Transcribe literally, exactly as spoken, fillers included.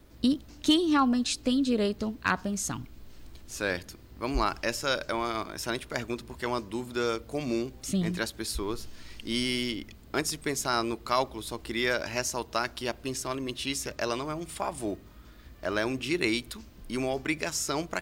e quem realmente tem direito à pensão. Certo. Vamos lá. Essa é uma excelente pergunta porque é uma dúvida comum Sim. entre as pessoas. E antes de pensar no cálculo, só queria ressaltar que a pensão alimentícia ela não é um favor. Ela é um direito e uma obrigação para